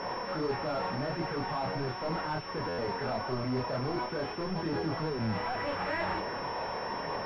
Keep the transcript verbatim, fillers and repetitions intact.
Questa medical partner from Aschede gratuliert der Nutzer zum Titelgrund.